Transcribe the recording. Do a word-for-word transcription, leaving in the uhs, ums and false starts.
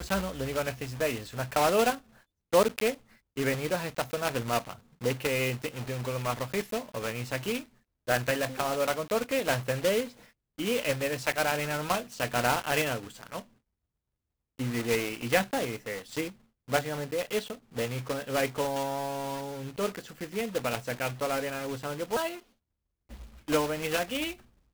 Lo único que necesitáis es una excavadora, torque y veniros a estas zonas del mapa. Veis que tiene un color más rojizo, os venís aquí, levantáis la excavadora con torque, la encendéis y en vez de sacar arena normal, sacará arena al gusano. Y, y, y ya está, y dices, sí, básicamente eso, venís con, vais con un torque suficiente para sacar toda la arena del gusano que podáis, luego venís de aquí,